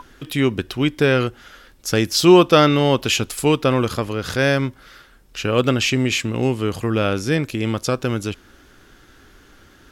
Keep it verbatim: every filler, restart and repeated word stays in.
ביוטיוב, בטוויטר, צייצו אותנו, תשתפו אותנו לחבריכם, כשעוד אנשים ישמעו ויוכלו להאזין, כי אם מצאתם את זה...